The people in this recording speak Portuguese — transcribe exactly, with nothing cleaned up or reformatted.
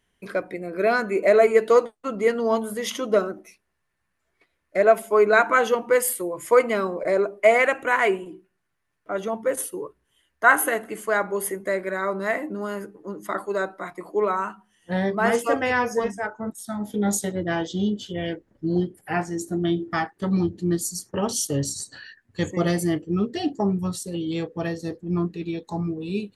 em Campina Grande, ela ia todo dia no ônibus de estudante. Ela foi lá para João Pessoa. Foi não, ela era para ir para João Pessoa. Tá certo que foi a bolsa integral, né? Numa faculdade particular. É, mas mas também, às vezes, a condição financeira da gente é muito, às vezes também impacta muito nesses processos. Porque, por Sim. exemplo, não tem como você ir, eu, por exemplo, não teria como ir